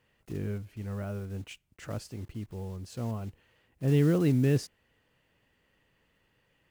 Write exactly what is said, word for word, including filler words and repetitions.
you know, rather than tr- trusting people and so on. And they really missed